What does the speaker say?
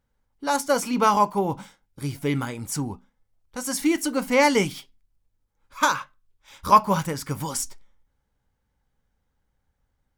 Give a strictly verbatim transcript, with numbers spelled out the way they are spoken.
»Lass das lieber, Rocco«, rief Wilma ihm zu. »Das ist viel zu gefährlich.« Ha! Rocco hatte es gewusst.